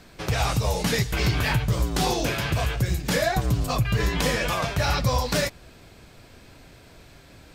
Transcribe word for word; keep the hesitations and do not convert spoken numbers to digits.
Y'all gon' make me act a fool. Up in here, up in here.